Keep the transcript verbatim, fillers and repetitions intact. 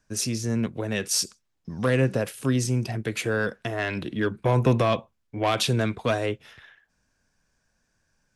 the season when it's right at that freezing temperature and you're bundled up watching them play.